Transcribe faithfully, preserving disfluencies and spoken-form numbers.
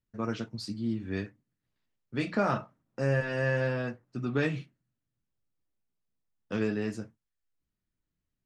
Agora eu já consegui ver. Vem cá, é, tudo bem? Beleza.